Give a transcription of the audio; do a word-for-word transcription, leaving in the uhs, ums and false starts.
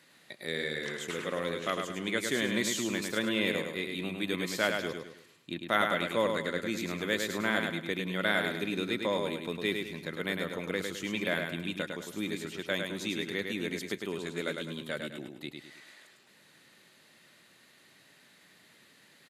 eh, sulle parole del Papa sull'immigrazione: nessuno è straniero, e in un videomessaggio il Papa ricorda che la crisi non deve essere un alibi per ignorare il grido dei poveri. Il Pontefice, intervenendo al Congresso sui migranti, invita a costruire società inclusive, creative e rispettose della dignità di tutti.